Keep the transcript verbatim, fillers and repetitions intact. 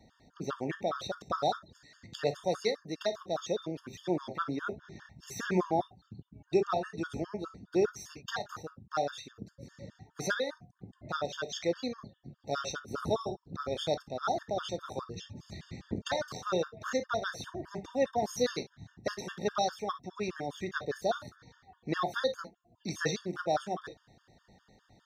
Nous avons lu paracha Para, c'est la troisième des quatre parachutes, donc le film en plein milieu. C'est le moment de parler de secondes de ces quatre parachutes. Vous savez, parachat Shkalim, parachat Zachor, parachat Para, parachat Chodesh. Quatre préparations qu'on pourrait penser être une préparation à Pourim et ensuite à Pessah, mais en fait, il s'agit d'une préparation à Pessah.